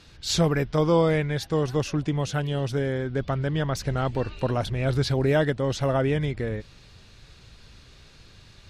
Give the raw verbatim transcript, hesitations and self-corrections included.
Sobre todo en estos dos últimos años de, de pandemia, más que nada por, por las medidas de seguridad, que todo salga bien y que